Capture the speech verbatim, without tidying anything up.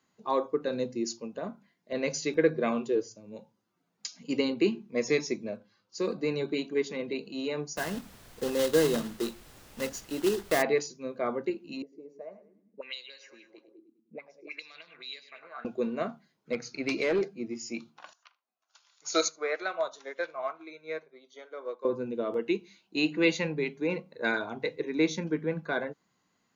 Output అనేది తీసుకుంటాం and next ఇక్కడ గ్రౌండ్ చేస్తాము. ఇదేంటి మెసేజ్ సిగ్నల్. సో దీని యొక్క ఈక్వేషన్ ఏంటి EM sine omega empty. Next ఇది క్యారియర్ సిగ్నల్ కాబట్టి EC sine omega city. Next ఇది మనం విఎఫ్ అని అనుకుందాం. నెక్స్ట్ ఇది ఎల్ ఇది C. So square law modulator non linear region లో వర్క్ అవుతుంది కాబట్టి ఈక్వేషన్ బిట్వీన్ అంటే రిలేషన్ బిట్వీన్ కరెంట్